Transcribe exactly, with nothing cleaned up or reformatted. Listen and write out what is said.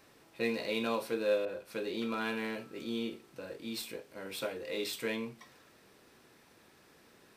hitting the A note for the for the E minor, the E the E string or sorry the A string.